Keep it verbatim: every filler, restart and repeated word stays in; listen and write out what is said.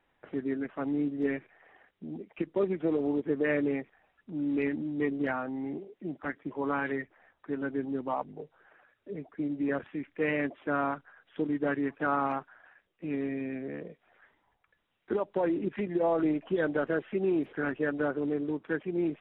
per le famiglie che poi si sono volute bene ne, negli anni, in particolare quella del mio babbo, e quindi assistenza, solidarietà, eh, però poi i figlioli, chi è andato a sinistra, chi è andato nell'ultrasinistra,